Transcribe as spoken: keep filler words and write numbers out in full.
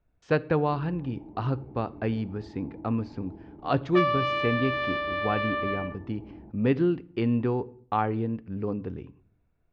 ꯁꯇꯋꯥꯍꯟꯒꯤ ꯑꯍꯛꯄ ꯑꯏꯕꯁꯤꯡ ꯑꯃꯁꯨꯡ ꯑꯆꯣꯏꯕ ꯁꯦꯟꯌꯦꯛꯀꯤ ꯋꯥꯔꯤ ꯑꯌꯥꯝꯕꯗꯤ ꯃꯤꯗꯜ ꯏꯟꯗꯣ ꯑꯥꯔꯌꯟ ꯂꯣꯟꯗ ꯂꯩ꯫